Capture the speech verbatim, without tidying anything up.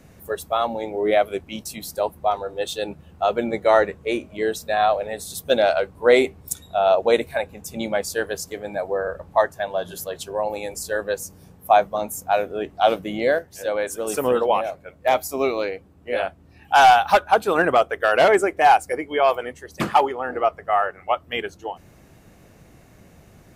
First Bomb Wing, where we have the B two stealth bomber mission. I've been in the Guard eight years now, and it's just been a, a great uh, way to kind of continue my service, given that we're a part-time legislature. We're only in service five months out of the out of the year, so it's really similar to Washington. Absolutely, yeah. yeah. Uh, how, how'd you learn about the Guard? I always like to ask. I think we all have an interest in how we learned about the Guard and what made us join.